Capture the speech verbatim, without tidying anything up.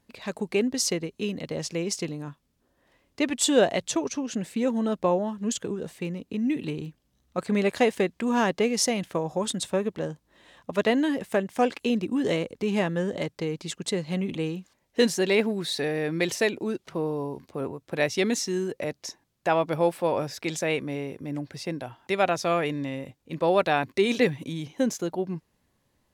har kunnet genbesætte en af deres lægestillinger. Det betyder, at to tusind fire hundrede borgere nu skal ud og finde en ny læge. Og Camilla Krefeld, du har dækket sagen for Horsens Folkeblad. Og hvordan fandt folk egentlig ud af det her med at uh, diskutere at have ny læge? Hedensted Lægehus øh, meldte selv ud på, på, på deres hjemmeside, at der var behov for at skille sig af med, med nogle patienter. Det var der så en, øh, en borger, der delte i Hedensted-gruppen.